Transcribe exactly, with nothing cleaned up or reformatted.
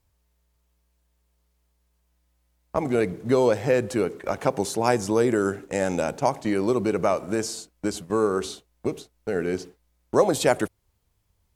I'm going to go ahead to a, a couple slides later and uh, talk to you a little bit about this, this verse. Whoops, there it is. Romans chapter